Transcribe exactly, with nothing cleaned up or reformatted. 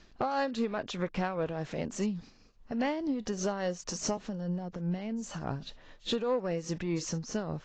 I'm too much of a coward, I fancy. A man who desires to soften another man's heart should always abuse himself.